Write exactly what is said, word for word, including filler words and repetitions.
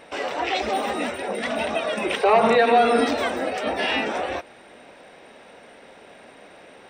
साथ ही अपन